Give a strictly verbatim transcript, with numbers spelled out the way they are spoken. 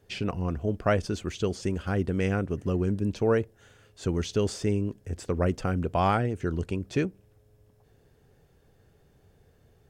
On home prices, we're still seeing high demand with low inventory. So we're still seeing it's the right time to buy if you're looking to.